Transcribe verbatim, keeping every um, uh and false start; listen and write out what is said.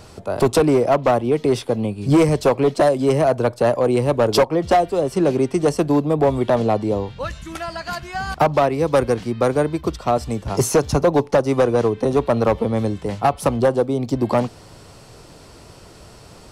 तो चलिए अब बारी है टेस्ट करने की। ये है चॉकलेट चाय, ये है अदरक चाय और ये है बर्गर। चॉकलेट चाय तो ऐसी लग रही थी जैसे दूध में बॉर्नविटा मिला दिया हो। चूना लगा दिया। अब बारी है बर्गर की। बर्गर भी कुछ खास नहीं था, इससे अच्छा तो गुप्ता जी बर्गर होते हैं जो पंद्रह रुपए में मिलते हैं। आप समझा जब इनकी दुकान